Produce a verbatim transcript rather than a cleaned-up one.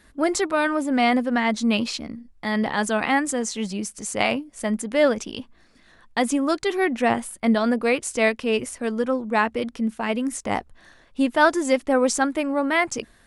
Winterbourne was a man of imagination, and, as our ancestors used to say, sensibility. As he looked at her dress and on the great staircase her little rapid, confiding step, he felt as if there were something romantic